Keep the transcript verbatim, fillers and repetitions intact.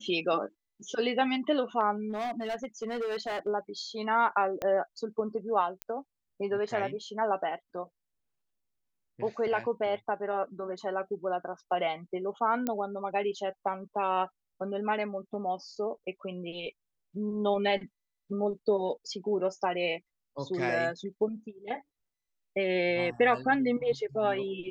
figo. Solitamente lo fanno nella sezione dove c'è la piscina al ehm, sul ponte più alto e dove c'è la Okay. piscina all'aperto. O quella Perfetto. coperta però dove c'è la cupola trasparente. Lo fanno quando magari c'è tanta quando il mare è molto mosso e quindi non è molto sicuro stare sul Okay. sul pontile. Ehm, No, però bello, quando invece bello. poi